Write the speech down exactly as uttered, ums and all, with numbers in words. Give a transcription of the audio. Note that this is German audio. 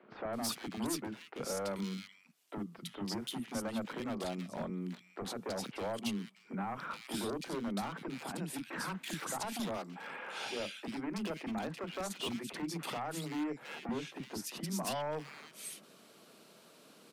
zweiundachtzig Null bist, ähm, du, du wirst nicht mehr länger Trainer sein. Und das hat ja auch Jordan nach die O-Töne, nach dem Finals, wie krass die Fragen waren. Ja, die gewinnen gerade die Meisterschaft und sie kriegen Fragen wie, löst sich das Team auf?